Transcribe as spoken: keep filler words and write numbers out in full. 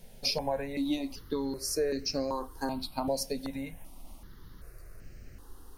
شماره یک دو سه چهار پنج تماس بگیری.